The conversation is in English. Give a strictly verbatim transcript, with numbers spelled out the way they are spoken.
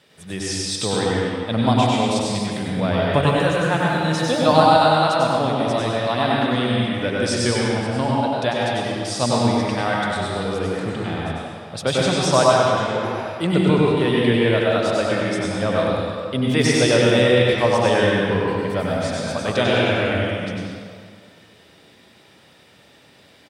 this story in a much more significant way. But it doesn't happen in this film. No, I, that's my point. Is like, I am agreeing that this film has not adapted some of these characters as well as they could have. Especially some of the side characters. In the book, yeah, you go, yeah, that's they do this and the other. In this, they are there because they are in the book, if that makes sense. Like, they don't have